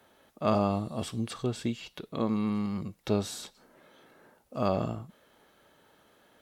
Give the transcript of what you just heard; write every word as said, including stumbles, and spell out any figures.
äh, aus unserer Sicht, ähm, dass äh,